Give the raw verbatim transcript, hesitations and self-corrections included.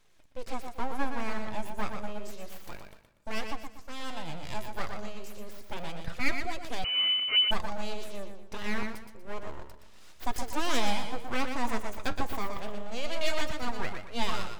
Because overwhelm is what leaves you stuck. Lack of planning is what leaves you spinning. Complicated is what leaves you doubt-riddled. So today, before I close out this episode, I'm leaving you with homework. Yeah.